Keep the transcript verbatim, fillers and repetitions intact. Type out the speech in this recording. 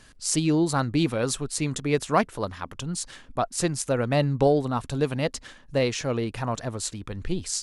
Seals and beavers would seem to be its rightful inhabitants, but since there are men bold enough to live in it, they surely cannot ever sleep in peace.